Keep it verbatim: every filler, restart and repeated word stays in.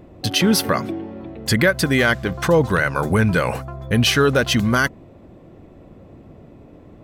to choose from. To get to the active programmer window, ensure that you max